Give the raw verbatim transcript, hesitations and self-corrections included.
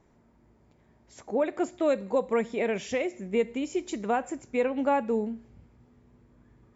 сколько стоит gopro hero шесть в две тысячи двадцать первом году